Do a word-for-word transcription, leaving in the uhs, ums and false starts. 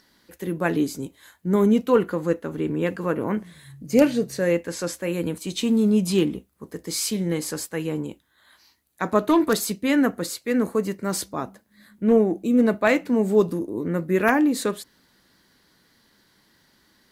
некоторые болезни. Но не только в это время. Я говорю, он держится, это состояние, в течение недели. Вот это сильное состояние. А потом постепенно, постепенно уходит на спад. Ну, именно поэтому воду набирали, собственно.